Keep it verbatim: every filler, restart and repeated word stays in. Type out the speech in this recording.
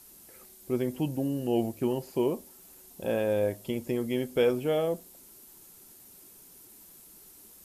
Por exemplo, o Doom novo que lançou, é, quem tem o Game Pass já